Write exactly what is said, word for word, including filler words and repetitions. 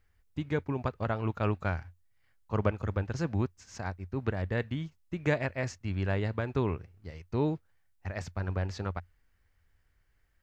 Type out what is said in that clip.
tiga puluh empat orang luka-luka. Korban-korban tersebut saat itu berada di tiga R S di wilayah Bantul, yaitu R S Panembahan Senopati,